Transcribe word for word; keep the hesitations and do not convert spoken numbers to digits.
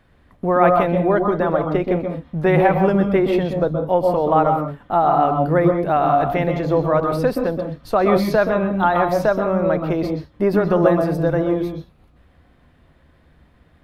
where I can work with them. I take them. They have limitations, but also a lot of uh, great uh, advantages over other systems. So I use seven. I have seven in my case. These are the lenses that I use.